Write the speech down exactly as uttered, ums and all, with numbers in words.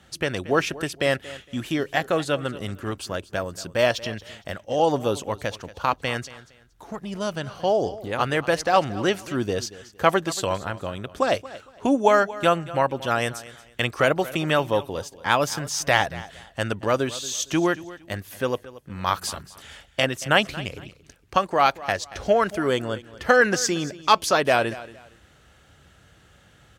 band. They worship this band. You hear echoes of them in groups like Belle and Sebastian and all of those orchestral pop bands. Courtney Love and Hole, yeah. on their best album, Live Through This, covered the song I'm Going to Play. Who were Young Marble Giants? An incredible female vocalist, Allison Staton, and the brothers Stuart and Philip Moxham. And it's nineteen eighty. Punk rock has torn through England, turned the scene upside down.